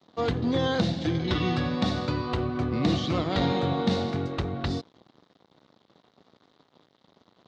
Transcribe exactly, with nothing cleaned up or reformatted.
Сегодня ты нужна.